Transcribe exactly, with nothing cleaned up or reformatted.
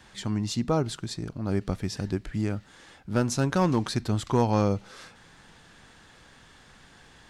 municipale, parce que c'est, on n'avait pas fait ça depuis euh, vingt-cinq ans, donc c'est un score... Euh,